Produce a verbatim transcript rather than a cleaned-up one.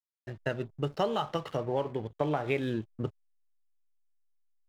أنت بت بتطلّع طاقتك برضه، بتطلّع غِل بت